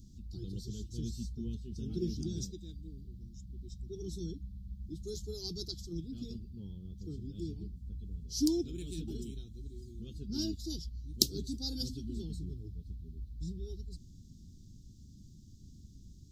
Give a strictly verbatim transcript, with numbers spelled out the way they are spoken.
Tady situace. Běžte jak do, běžte. Kdo Rosovi? Když půjdeš po L B, tak čtvrt hodinky? No, já to taky dá. Šup! Dobrý, jak je dobrý rád, dobrý. Ne, jak chceš. Tím pádem já si to půjdu na sebe.